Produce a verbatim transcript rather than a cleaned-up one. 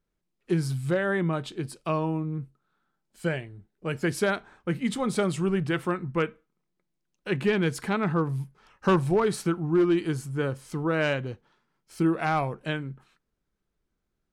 is very much its own thing. Like they sound like each one sounds really different, but again, it's kind of her her voice that really is the thread throughout. And